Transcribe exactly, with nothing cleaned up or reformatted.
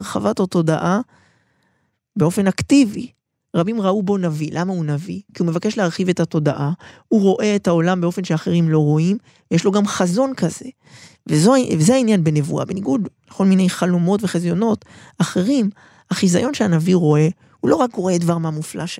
הרחבת התודעה באופן אקטיבי. רבים ראו בו נביא. למה הוא נביא? כי הוא מבקש להרחיב את התודעה, הוא רואה את העולם באופן שאחרים לא רואים, ויש לו גם חזון כזה. וזו, וזה העניין בנבואה, בניגוד לכל מיני חלומות וחזיונות אחרים, החיזיון שהנביא רואה, הוא לא רק רואה דבר מה מופלא